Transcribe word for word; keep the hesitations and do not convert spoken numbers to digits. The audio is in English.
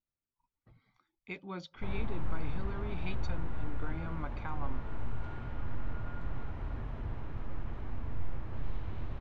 It was created by Hilary Hayton and Graham McCallum.